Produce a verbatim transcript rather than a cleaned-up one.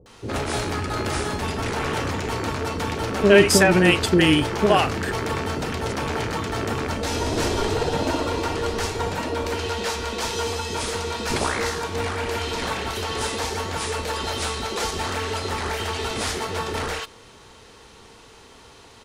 thirty-seven H P. Fuck.